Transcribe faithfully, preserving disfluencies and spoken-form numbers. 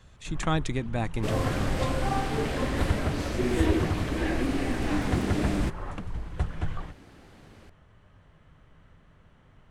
She tried to get back into her boat.